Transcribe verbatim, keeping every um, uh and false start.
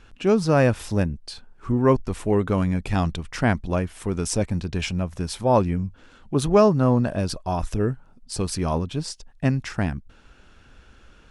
Josiah Flint, who wrote the foregoing account of tramp life for the second edition of this volume, was well known as author, sociologist, and tramp.